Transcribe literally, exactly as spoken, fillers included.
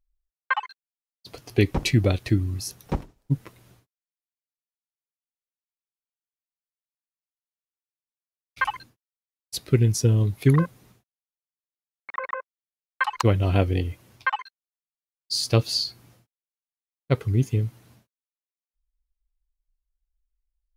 Let's put the big two by twos. Oop. Let's put in some fuel. Do I not have any stuffs? Got promethium.